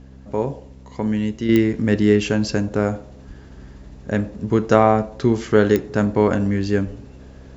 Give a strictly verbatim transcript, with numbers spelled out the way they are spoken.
Singapore Community Mediation Centre and Buddha Tooth Relic Temple and Museum.